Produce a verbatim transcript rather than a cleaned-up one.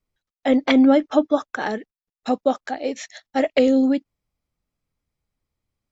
Yn enwau poblogaidd, yr aelwyd